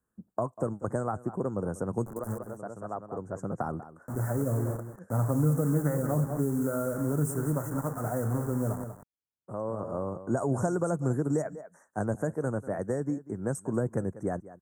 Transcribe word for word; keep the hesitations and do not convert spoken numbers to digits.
اكتر مكان العب فيه كوره المدرسه، انا كنت بروح المدرسه عشان العب كوره مش عشان اتعلم. دي حقيقة والله، ده احنا كنا بنفضل ندعي يا رب المدرس يغيب عشان ناخد ألعاب ونفضل نلعب. اه اه لا، وخلي بالك من غير لعب. انا فاكر انا في اعدادي الناس كلها كانت يعني